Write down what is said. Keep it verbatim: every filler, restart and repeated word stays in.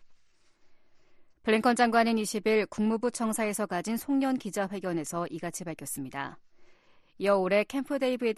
블링컨 장관은 이십 일 국무부 청사에서 가진 송년 기자회견에서 이같이 밝혔습니다. 이어 올해 캠프 데이비드